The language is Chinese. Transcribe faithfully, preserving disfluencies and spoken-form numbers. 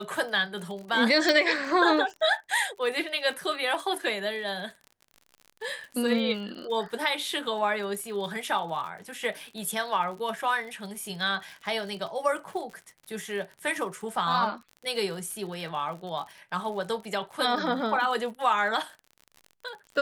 困难的同伴。你就是那个我就是那个拖别人后腿的人，所以我不太适合玩游戏，我很少玩，就是以前玩过双人成行啊，还有那个 Overcooked 就是分手厨房、啊、那个游戏我也玩过，然后我都比较困难、嗯、后来我就不玩了。对，